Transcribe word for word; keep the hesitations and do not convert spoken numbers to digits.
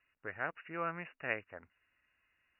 Perhaps you are mistaken.